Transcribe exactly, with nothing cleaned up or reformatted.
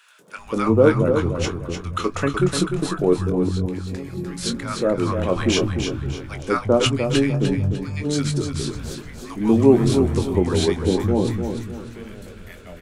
Tranquil support was rather popular, like that which maintained existence in the wilderness of the Lord.